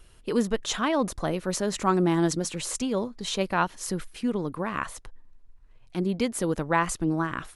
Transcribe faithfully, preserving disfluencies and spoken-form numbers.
It was but child's play for so strong a man as Mister Steele to shake off so futile a grasp, and he did so with a rasping laugh.